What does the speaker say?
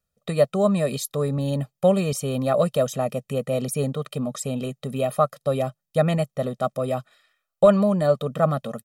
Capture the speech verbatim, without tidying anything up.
tiettyjä tuomioistuimiin, poliisiin ja oikeuslääketieteellisiin tutkimuksiin liittyviä faktoja ja menettelytapoja on muunneltu dramaturgiaan.